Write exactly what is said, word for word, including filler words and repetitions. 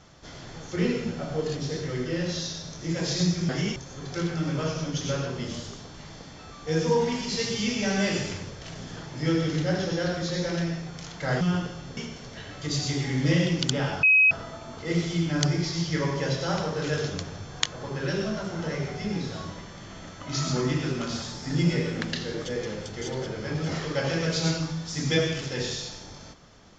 Πριν από τις εκλογές είχα σύντομα ότι πρέπει να ανεβάσουμε ψηλά το πύχη. Εδώ ο πύχης έχει ήδη ανέβει, διότι ο Μιχάλης Βελιάτης έκανε καλή και συγκεκριμένη δουλειά. Έχει να δείξει χειροπιαστά αποτελέσματα. Αποτελέσματα που τα εκτίμησαν οι συμπολίτες μας στην ίδια κοινωνική περιφέρεια και εγώ κατεβαίνω, το κατέβασαν στην πέμπτη θέση.